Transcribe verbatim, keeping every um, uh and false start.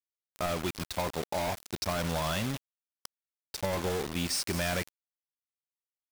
Uh, we can toggle off the timeline, toggle the schematic